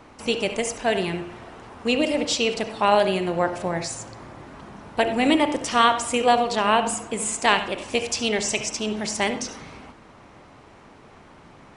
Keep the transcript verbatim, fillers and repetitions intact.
Speak at this podium, we would have achieved equality in the workforce. But women at the top C-level jobs is stuck at fifteen or sixteen percent.